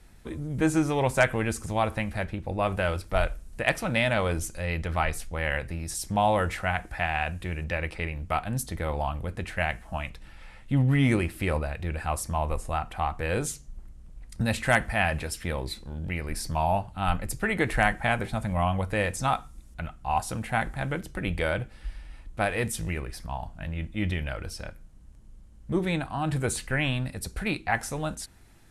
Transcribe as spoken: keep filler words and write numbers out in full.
This is a little sacrilegious because a lot of ThinkPad people love those, but the X one Nano is a device where the smaller trackpad, due to dedicating buttons to go along with the track point, you really feel that due to how small this laptop is. And this trackpad just feels really small. Um, it's a pretty good trackpad, there's nothing wrong with it. It's not an awesome trackpad, but it's pretty good. But it's really small, and you, you do notice it. Moving on to the screen, it's a pretty excellent